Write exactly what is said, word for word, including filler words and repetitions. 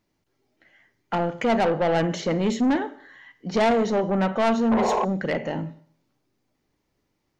El què del valencianisme ja és alguna cosa més concreta.